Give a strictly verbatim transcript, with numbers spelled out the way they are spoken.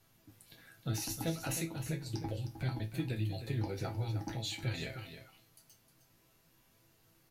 Un système assez complexe de pompes permettait d'alimenter le réservoir d'un plan supérieur.